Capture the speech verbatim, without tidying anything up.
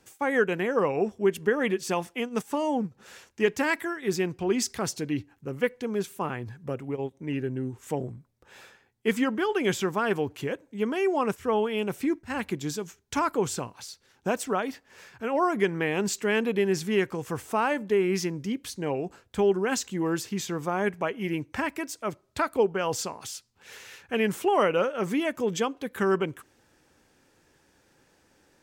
fired an arrow which buried itself in the phone. The attacker is in police custody. The victim is fine, but will need a new phone. If you're building a survival kit, you may want to throw in a few packages of taco sauce. That's right. An Oregon man stranded in his vehicle for five days in deep snow told rescuers he survived by eating packets of Taco Bell sauce. And in Florida, a vehicle jumped a curb and